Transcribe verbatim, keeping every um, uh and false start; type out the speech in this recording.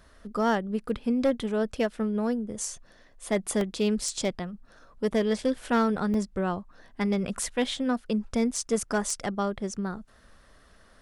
God, we could hinder Dorothea from knowing this, said Sir James Chatham, with a little frown on his brow and an expression of intense disgust about his mouth.